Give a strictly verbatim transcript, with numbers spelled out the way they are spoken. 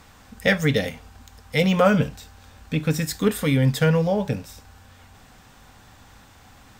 every day, any moment, because it's good for your internal organs.